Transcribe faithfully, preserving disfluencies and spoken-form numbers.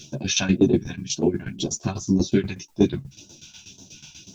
İşte aşağı gelebilirim, işte oyun oynayacağız tarzında söylediklerim.